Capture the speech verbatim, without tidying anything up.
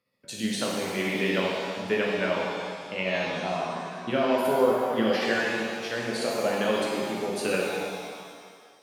to do something maybe they don't they don't know. And um, you know, I'm all for you know sharing sharing the stuff that I know to get people to